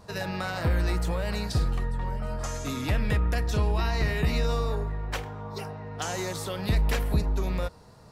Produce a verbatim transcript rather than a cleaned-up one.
De my early twenties y en mi pecho hay herido. Ayer soñé que fui tu